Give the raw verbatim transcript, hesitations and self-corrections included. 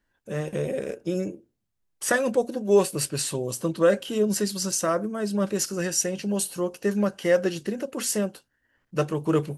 é, em, sai um pouco do gosto das pessoas. Tanto é que, eu não sei se você sabe, mas uma pesquisa recente mostrou que teve uma queda de trinta por cento da procura por